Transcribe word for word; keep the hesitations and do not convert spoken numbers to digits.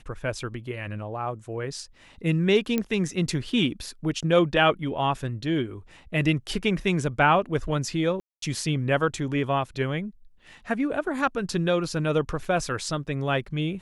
Professor began in a loud voice, "in making things into heaps, which no doubt you often do, and in kicking things about with one's heel, which you seem never to leave off doing? Have you ever happened to notice another professor something like me,